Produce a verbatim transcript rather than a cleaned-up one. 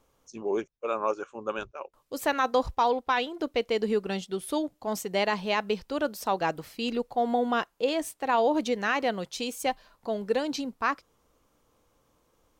desenvolver, que para nós é fundamental. O senador Paulo Paim, do P T do Rio Grande do Sul, considera a reabertura do Salgado Filho como uma extraordinária notícia com grande impacto